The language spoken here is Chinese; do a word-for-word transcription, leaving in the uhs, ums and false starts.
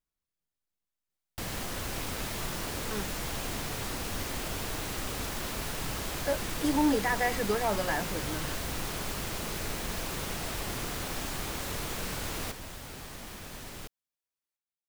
嗯，呃，一公里大概是多少个来回呢？